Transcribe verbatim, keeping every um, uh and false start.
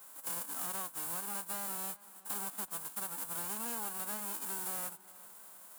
الأراضي والمباني المحيطة بالخراب الإبراهيمي والمباني